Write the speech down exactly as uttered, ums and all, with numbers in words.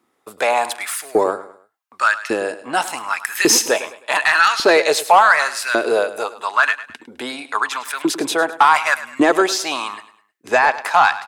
of bands before, but uh, nothing like this thing. And, and I'll say, as far as uh, the, the, the Let It Be original film is concerned, I have never seen that cut